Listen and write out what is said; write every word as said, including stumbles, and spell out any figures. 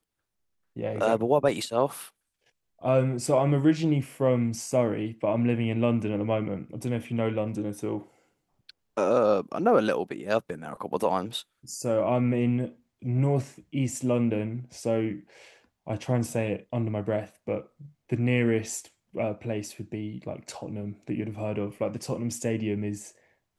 Yeah, Uh, exactly. but what about yourself? Um, so I'm originally from Surrey, but I'm living in London at the moment. I don't know if you know London at all. Uh, I know a little bit. Yeah, I've been there a couple of times. So I'm in northeast London. So I try and say it under my breath, but the nearest uh, place would be like Tottenham that you'd have heard of. Like the Tottenham Stadium is